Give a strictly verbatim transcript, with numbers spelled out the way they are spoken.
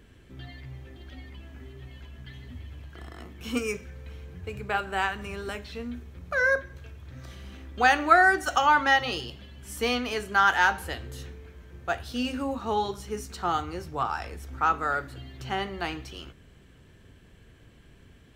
Can you think about that in the election? Burp. When words are many, sin is not absent, but he who holds his tongue is wise. Proverbs ten nineteen.